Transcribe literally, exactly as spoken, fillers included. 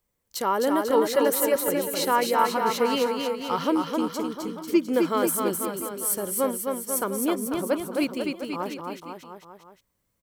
चालनकौशलस्य परीक्षायाः विषये अहं किञ्चित् उद्विग्नः अस्मि। सर्वं सम्यक् भवत्विति आशामि।